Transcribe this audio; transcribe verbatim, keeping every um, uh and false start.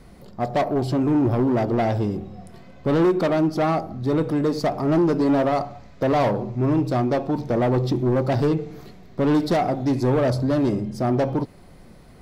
आता ओसंडून वाहू लागला आहे। परळीकरांचा जलक्रीडेचा आनंद देणारा तलाव म्हणून चांदापूर तलावाची ओळख आहे। परळीच्या अगदी जवळ असल्याने चांदापूर